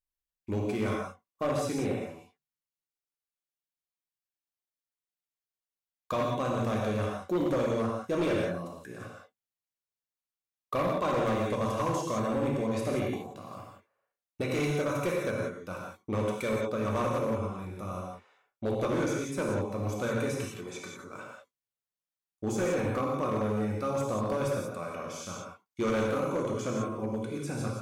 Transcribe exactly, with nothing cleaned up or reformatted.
Nokia Anssi-Niemi. Kamppailutaitoja, kuntoilua ja mielenmalttia. Kamppailulajit ovat hauskaa ja monipuolista liikuntaa. Ne kehittävät ketteryyttä, notkeutta ja vartalonhallintaa, mutta myös itseluottamusta ja keskittymiskykyä. Useiden kamppailulajien tausta on taistelutaidoissa, joiden tarkoituksena on ollut itsensä